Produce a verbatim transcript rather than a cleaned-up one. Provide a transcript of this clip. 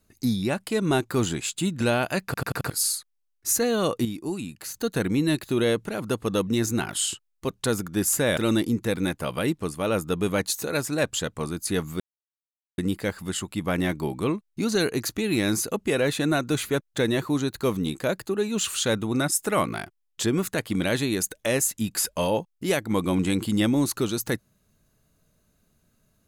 i jakie ma korzyści dla e-commerce. S E O i U X to terminy, które prawdopodobnie znasz, podczas gdy S E O strony internetowej pozwala zdobywać coraz lepsze pozycje w wynikach wyszukiwania Google. User Experience opiera się na doświadczeniach użytkownika, który już wszedł na stronę. Czym w takim razie jest S X O? Jak mogą dzięki niemu skorzystać